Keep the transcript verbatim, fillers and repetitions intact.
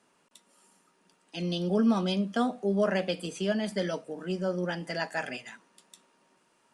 En ningún momento hubo repeticiones de lo ocurrido durante la carrera.